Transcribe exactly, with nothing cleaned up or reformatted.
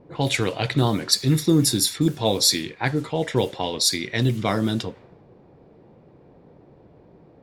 Agricultural economics influences food policy, agricultural policy, and environmental policy.